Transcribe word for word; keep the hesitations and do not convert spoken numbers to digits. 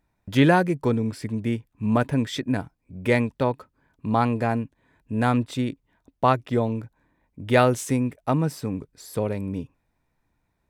ꯖꯤꯂꯥꯒꯤ ꯀꯣꯅꯨꯡꯁꯤꯡꯗꯤ ꯃꯊꯪꯁꯤꯠꯅ ꯒꯦꯡꯇꯣꯛ, ꯃꯥꯡꯒꯟ, ꯅꯥꯝꯆꯤ, ꯄꯥꯛꯌꯣꯡ, ꯒ꯭ꯌꯥꯜꯁꯤꯡ ꯑꯃꯁꯨꯡ ꯁꯣꯔꯦꯡꯅꯤ꯫